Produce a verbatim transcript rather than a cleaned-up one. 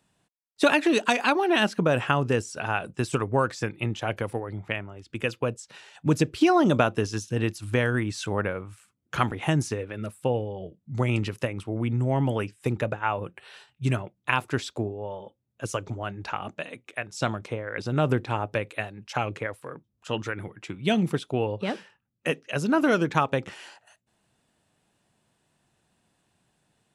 So actually, I, I want to ask about how this uh, this sort of works in, in Chaka for Working Families, because what's what's appealing about this is that it's very sort of comprehensive in the full range of things, where we normally think about, you know, after school as like one topic and summer care as another topic and childcare for children who are too young for school yep. as another other topic.